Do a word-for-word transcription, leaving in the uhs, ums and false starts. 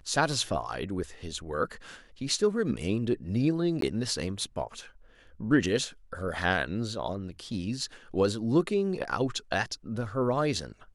Satisfied with his work, he still remained kneeling in the same spot. Bridget, her hands on the keys, was looking out at the horizon.